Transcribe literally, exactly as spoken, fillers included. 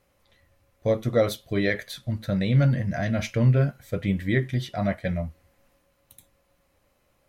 Portugals Projekt "Unternehmen in einer Stunde" verdient wirklich Anerkennung.